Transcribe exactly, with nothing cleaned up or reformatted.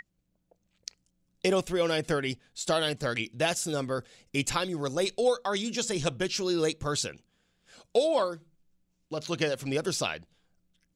eight oh three oh nine thirty, star nine thirty. That's the number. A time you were late, or are you just a habitually late person? Or, let's look at it from the other side.